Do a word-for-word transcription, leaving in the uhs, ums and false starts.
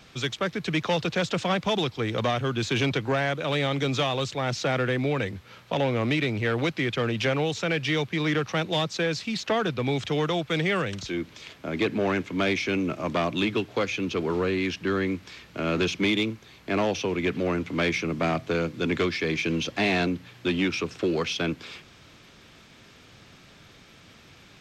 is expected to be called to testify publicly about her decision to grab Elian Gonzalez last Saturday morning. Following a meeting here with the Attorney General, Senate G O P leader Trent Lott says he started the move toward open hearings. To uh, get more information about legal questions that were raised during uh, this meeting, and also to get more information about the, the negotiations and the use of force. And